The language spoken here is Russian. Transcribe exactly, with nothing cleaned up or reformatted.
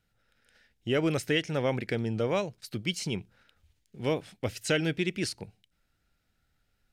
Я бы настоятельно вам рекомендовал вступить с ним в официальную переписку.